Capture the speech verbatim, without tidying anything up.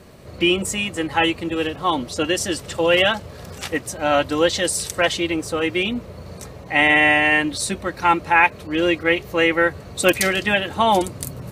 bean seeds and how you can do it at home. So this is Toya. It's a delicious fresh eating soybean and super compact, really great flavor. So if you were to do it at home,